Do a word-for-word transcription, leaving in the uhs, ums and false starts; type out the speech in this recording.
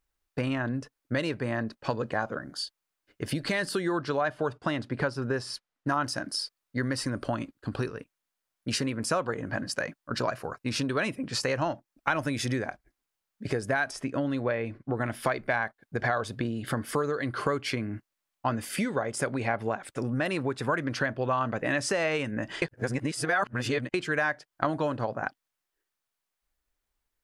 banned, many have banned public gatherings. If you cancel your July fourth plans because of this nonsense, you're missing the point completely. You shouldn't even celebrate Independence Day or July fourth. You shouldn't do anything. Just stay at home. I don't think you should do that, because that's the only way we're going to fight back the powers that be from further encroaching on the few rights that we have left, many of which have already been trampled on by the N S A and the Patriot Act. I won't go into all that.